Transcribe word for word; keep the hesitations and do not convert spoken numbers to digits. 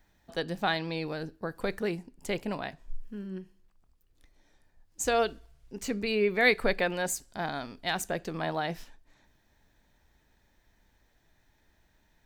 that defined me was were quickly taken away. Mm. So to be very quick on this um, aspect of my life,